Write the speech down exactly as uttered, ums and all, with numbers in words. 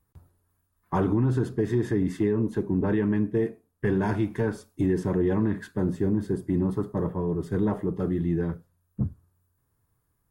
Algunas especies se hicieron secundariamente pelágicas y desarrollaron expansiones espinosas para favorecer la flotabilidad.